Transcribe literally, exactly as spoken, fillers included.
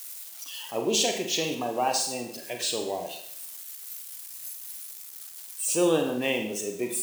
I wish I could change my last name to X or Y. Fill in a name with a big